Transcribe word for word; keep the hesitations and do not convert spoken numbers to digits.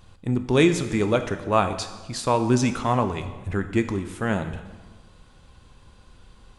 In the blaze of the electric light, he saw Lizzie Connolly and her giggly friend.